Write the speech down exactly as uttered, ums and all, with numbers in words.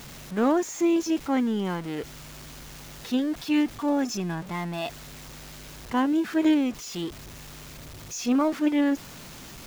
漏水事故による緊急工事のため、上古内、下古